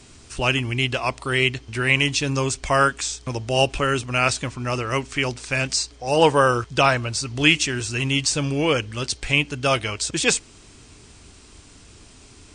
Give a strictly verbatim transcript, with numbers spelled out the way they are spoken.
flooding. We need to upgrade drainage in those parks. You know, the ball players have been asking for another outfield fence. All of our diamonds, the bleachers, they need some wood. Let's paint the dugouts. It's just